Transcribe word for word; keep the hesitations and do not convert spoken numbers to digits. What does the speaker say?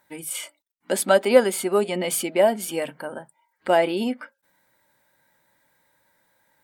Посмотрела сегодня на себя в зеркало. Парик.